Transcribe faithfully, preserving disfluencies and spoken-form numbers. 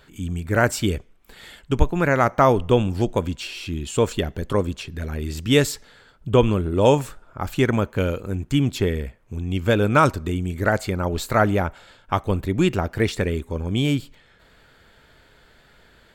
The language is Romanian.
imigrație. După cum relatau domn Vuković și Sofia Petrović de la S B S, domnul Love afirmă că în timp ce un nivel înalt de imigrație în Australia a contribuit la creșterea economiei,